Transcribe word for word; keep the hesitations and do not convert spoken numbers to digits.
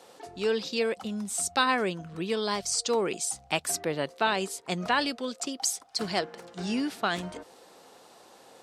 You'll hear inspiring real-life stories, expert advice, and valuable tips to help you find